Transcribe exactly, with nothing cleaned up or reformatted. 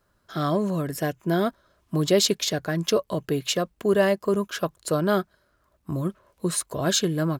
हांव व्हड जातना म्हज्या शिक्षकांच्यो अपेक्षा पुराय करूंक शकचों ना म्हूण हुस्को आशिल्लो म्हाका.